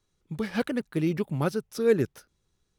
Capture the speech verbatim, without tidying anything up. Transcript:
بہٕ ہیٚکہٕ نہٕ کلیجُک مزٕ ژٲلِتھ ۔